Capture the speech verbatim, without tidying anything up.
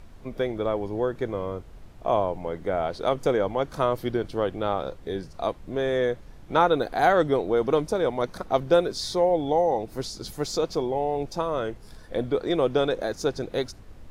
thing that I was working on. Oh my gosh, I'm telling you, my confidence right now is up, man. Not in an arrogant way, but I'm telling you, my I've done it so long for for such a long time, and you know, done it at such an ex